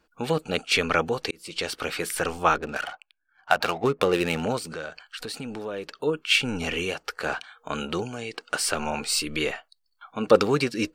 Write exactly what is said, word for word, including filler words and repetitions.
Вот над чем работает сейчас профессор Вагнер. А другой половиной мозга, что с ним бывает очень редко, он думает о самом себе. Он подводит итог